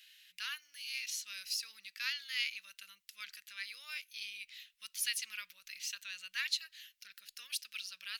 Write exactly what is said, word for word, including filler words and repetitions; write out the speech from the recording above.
данные, свое все уникальное, и вот оно только твое, и вот с этим и работай. Вся твоя задача только в том, чтобы разобраться